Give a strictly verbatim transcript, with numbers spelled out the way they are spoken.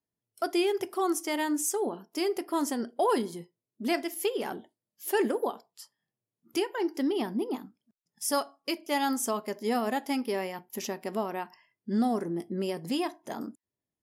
Och det är inte konstigare än så. Det är inte konstigare än, oj, blev det fel? Förlåt. Det var inte meningen. Så ytterligare en sak att göra tänker jag är att försöka vara normmedveten.